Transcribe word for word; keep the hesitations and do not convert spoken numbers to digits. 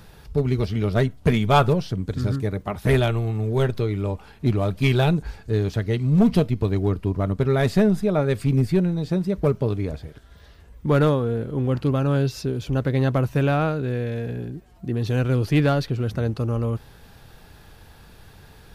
públicos y los hay privados, empresas uh-huh. que reparcelan un huerto y lo y lo alquilan, eh, o sea que hay mucho tipo de huerto urbano, pero la esencia, la definición en esencia, ¿cuál podría ser? Bueno, eh, un huerto urbano es, es una pequeña parcela de dimensiones reducidas, que suele estar en torno a los